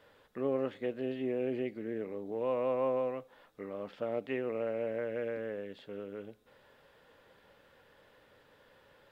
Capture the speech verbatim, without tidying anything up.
lorsque tes yeux j'éclurent voir leur saint Thérèse.